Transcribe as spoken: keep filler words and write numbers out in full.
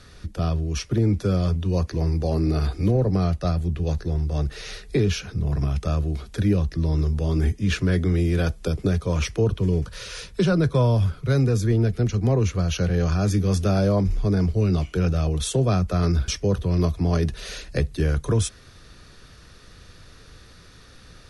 távú sprint duatlonban, normál távú duatlonban és normál távú triatlonban is megmérettetnek a sportolók, és ennek a rendezvénynek nem csak Marosvásárhely a házigazdája, hanem holnap például Szovátán sportolnak majd egy cross